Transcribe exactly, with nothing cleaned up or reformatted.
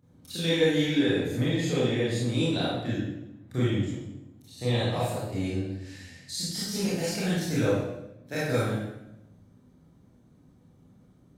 Så lægger jeg hele familieshowet, lægger det sådan en lang bid på YouTube. Så tænker jeg, åh for delen. Så, så tænker jeg, hvad skal man stille op? Hvad gør man?